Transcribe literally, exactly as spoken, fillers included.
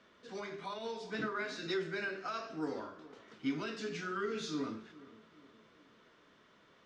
At this point, Paul's been arrested. There's been an uproar. He went to Jerusalem.